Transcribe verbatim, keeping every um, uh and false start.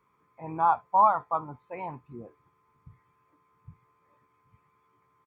and not far from the sand pit.